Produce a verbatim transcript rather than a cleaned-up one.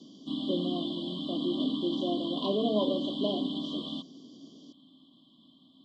Don't know, I mean, probably like dessert or what. I don't know what was the plan. So